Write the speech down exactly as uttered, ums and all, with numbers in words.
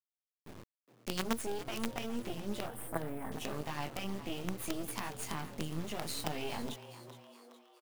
點指兵兵點着誰人做大兵，點指賊賊點着誰人。